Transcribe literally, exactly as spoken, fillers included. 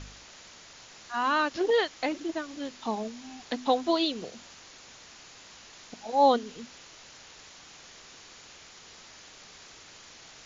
啊，就是哎，是这样是同哎同父异母哦，